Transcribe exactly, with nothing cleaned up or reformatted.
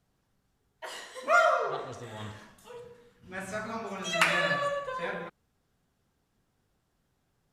That was the one. Ma ça comme